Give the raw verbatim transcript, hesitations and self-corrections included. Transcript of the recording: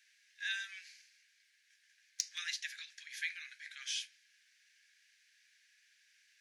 Um, well, it's difficult to put your finger on it because